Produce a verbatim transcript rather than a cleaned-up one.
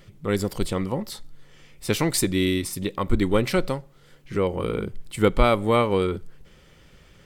dans les entretiens de vente, sachant que c'est, des, c'est des, un peu des one-shot. Hein. Genre, euh, tu vas pas avoir... Euh,